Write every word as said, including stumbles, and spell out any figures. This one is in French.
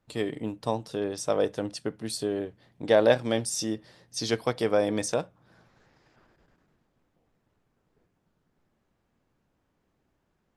qu'une tante, euh, ça va être un petit peu plus euh, galère, même si, si je crois qu'elle va aimer ça.